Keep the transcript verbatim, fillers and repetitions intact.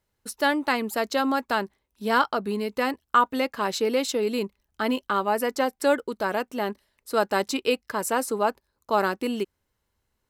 हिंदुस्तान टायम्साच्या मतान ह्या अभिनेत्यान आपले खाशेले शैलीन आनी आवाजाच्या चड उतारांतल्यान स्वताची एक खासा सुवात कोरांतिल्ली.